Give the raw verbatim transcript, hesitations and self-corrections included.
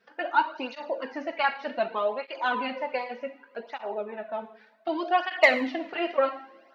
फिर आप चीजों को अच्छे से कैप्चर कर पाओगे कि आगे अच्छा कैसे अच्छा होगा मेरा काम। तो वो थोड़ा सा टेंशन फ्री, थोड़ा